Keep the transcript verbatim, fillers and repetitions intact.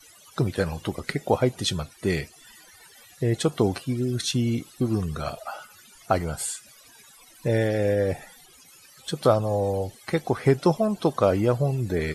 みたいな音が結構入ってしまって、えー、ちょっとお聞き苦しい部分があります。えー、ちょっとあの、結構ヘッドホンとかイヤホンで